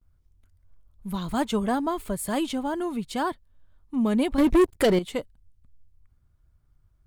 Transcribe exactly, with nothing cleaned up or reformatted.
વાવાઝોડામાં ફસાઈ જવાનો વિચાર મને ભયભીત કરે છે.